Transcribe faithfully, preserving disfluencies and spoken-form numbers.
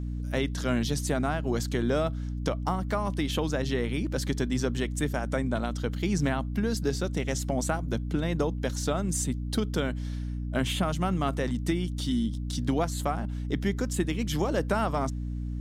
être un gestionnaire où est-ce que là, tu as encore tes choses à gérer parce que tu as des objectifs à atteindre dans l'entreprise, mais en plus de ça, tu es responsable de plein d'autres personnes. C'est tout un, un changement de mentalité qui, qui doit se faire. Et puis écoute, Cédric, je vois le temps avancer.